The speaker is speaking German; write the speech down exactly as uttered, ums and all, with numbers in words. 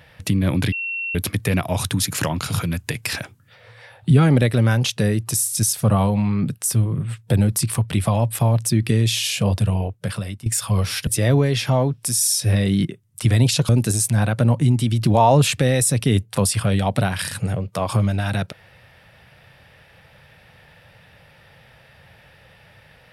und mit diesen achttausend Franken können decken. Ja, im Reglement steht, dass das vor allem zur Benutzung von Privatfahrzeugen ist oder auch Bekleidungskosten. Speziell ist halt, dass die wenigsten können, dass es dann eben noch Individualspesen gibt, die sie abrechnen können. Und da kommen dann eben